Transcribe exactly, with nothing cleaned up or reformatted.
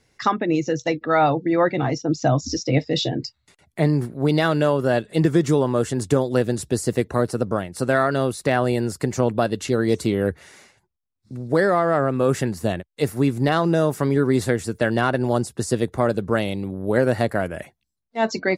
companies, as they grow, reorganize themselves to stay efficient. And we now know that individual emotions don't live in specific parts of the brain. So there are no stallions controlled by the charioteer. Where are our emotions then? If we've now know from your research that they're not in one specific part of the brain, where the heck are they? Yeah, that's a great